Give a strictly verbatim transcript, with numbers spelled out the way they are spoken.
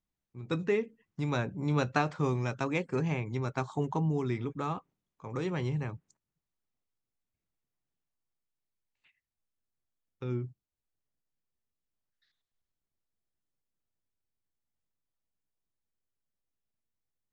mình tính tiếp. Nhưng mà nhưng mà tao thường là tao ghé cửa hàng nhưng mà tao không có mua liền lúc đó. Còn đối với mày như thế nào? Ừ.